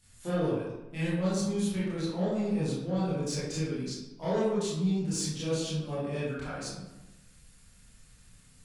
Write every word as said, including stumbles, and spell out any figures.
full of it, and it runs newspapers only as one of its activities, all of which need the suggestion of advertising.